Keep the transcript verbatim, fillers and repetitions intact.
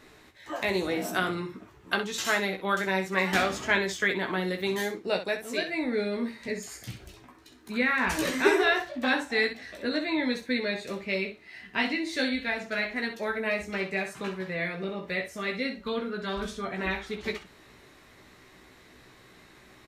Anyways, um, I'm just trying to organize my house, trying to straighten up my living room. Look, let's see. The living room is, yeah, uh-huh, busted. The living room is pretty much okay. I didn't show you guys, but I kind of organized my desk over there a little bit. So I did go to the dollar store and I actually picked